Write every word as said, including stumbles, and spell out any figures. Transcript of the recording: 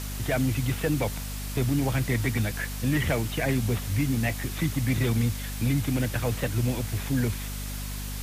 ci am ñu fi gis seen bopp te bu ñu waxantee dëgg nag li xew ci ayu bés bii ñu nekk fii ci biir réew mi liñ ci mën a taxaw seetlu moo ëpp fulla